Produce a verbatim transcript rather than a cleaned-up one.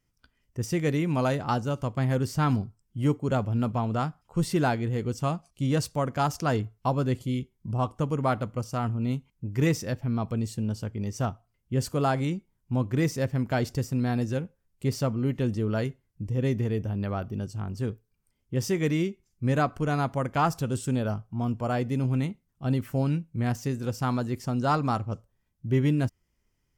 त्यसैगरी मलाई आज तपाईहरू सामु यो कुरा भन्न पाउँदा खुसी लागिरहेको छ कि यस पडकास्टलाई अबदेखि भक्तपुरबाट प्रसारण हुने ग्रेस एफएम मा पनि सुन्न सकिनेछ। यसको लागि म ग्रेस एफएम का स्टेशन म्यानेजर केशव लुइटेलज्यूलाई धेरै धेरै धन्यवाद दिन चाहन्छु। यसैगरी मेरा पुराना पडकास्टहरू सुनेर मन पराइदिनु हुने अनि फोन, म्यासेज र सामाजिक सञ्जाल मार्फत विभिन्न